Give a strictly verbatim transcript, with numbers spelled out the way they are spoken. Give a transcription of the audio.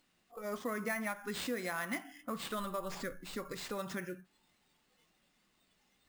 e, Freud'den yaklaşıyor yani. Yok işte onun babası yok, yok işte onun çocuk